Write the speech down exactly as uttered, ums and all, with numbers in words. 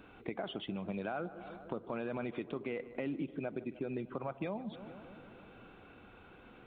este caso, sino en general, pues pone de manifiesto que él hizo una petición de información